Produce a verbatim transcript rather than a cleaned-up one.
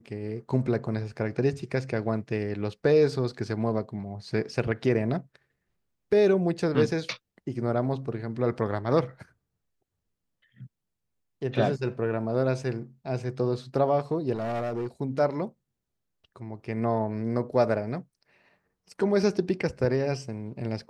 que cumpla con esas características, que aguante los pesos, que se mueva como se, se requiere, ¿no? Pero muchas Mm, veces ignoramos, por ejemplo, al programador. Y claro. entonces el programador hace, el- hace todo su trabajo y a la hora de juntarlo, como que no, no cuadra, ¿no? Es como esas típicas tareas en, en la escuela